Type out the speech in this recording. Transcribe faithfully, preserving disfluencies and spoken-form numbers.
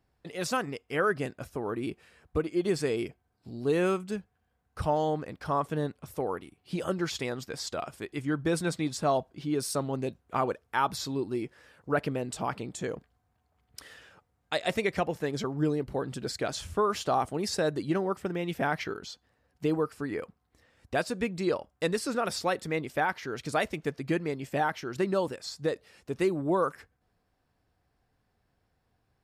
it's not an arrogant authority, but it is a lived, calm, and confident authority. He understands this stuff. If your business needs help, he is someone that I would absolutely recommend talking to. I, I think a couple things are really important to discuss. First off, when he said that you don't work for the manufacturers, they work for you. That's a big deal. And this is not a slight to manufacturers, because I think that the good manufacturers, they know this, that that they work